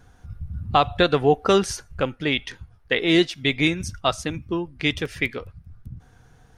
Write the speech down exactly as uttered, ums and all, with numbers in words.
After the vocals complete, the Edge begins a simple guitar figure.